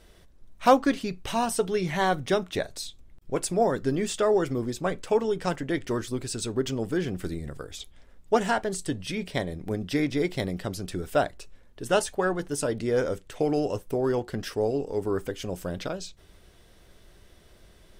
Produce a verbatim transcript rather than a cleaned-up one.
How could he possibly have jump jets? What's more, the new Star Wars movies might totally contradict George Lucas's original vision for the universe. What happens to G-canon when J J canon comes into effect? Does that square with this idea of total authorial control over a fictional franchise?